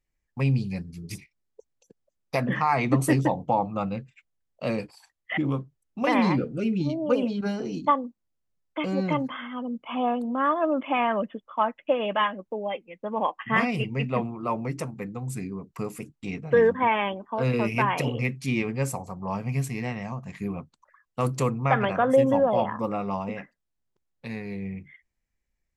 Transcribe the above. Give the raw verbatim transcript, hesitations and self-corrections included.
ไม่มีเงินจริงๆกันพ่ายต้องซื้อของปลอมตอนนั้นเออคือแบบไม่แต่มีแบบไม่มีนี่ไม่มีเลยกันกัเออนกันพามันแพงมากมันแพงกว่าชุดคอสเพลย์บางตัวอีกอะจะบอกให้ ไม่ไม่เราเราไม่จำเป็นต้องซื้อแบบ perfect grade อะไรซื้อแพงเออเขาเข้าใจเฮดจงเฮดจีมันก็สองสามร้อยไม่ก็ซื้อได้แล้วแต่คือแบบเราจนมากขนาดแต่มันก็เรต้องซื้อขอืง่อยๆอ่ะ ปลอมตัวละร้อยอ่ะเออ